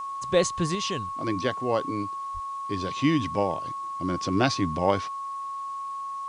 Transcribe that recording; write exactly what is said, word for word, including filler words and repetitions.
best position. I think Jack Wighton is a huge buy. I mean, it's a massive buy.